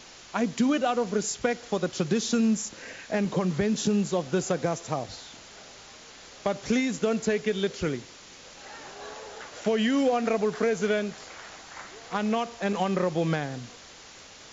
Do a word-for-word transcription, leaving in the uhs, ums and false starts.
I do it out of respect for the traditions and conventions of this august house. But please don't take it literally. For you, Honorable President, are not an honorable man.